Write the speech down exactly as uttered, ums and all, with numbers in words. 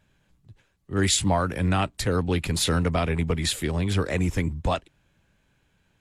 very smart and not terribly concerned about anybody's feelings or anything but